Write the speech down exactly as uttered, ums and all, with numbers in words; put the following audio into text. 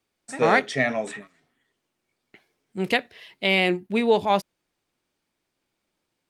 the All right. channels. Okay. And we will also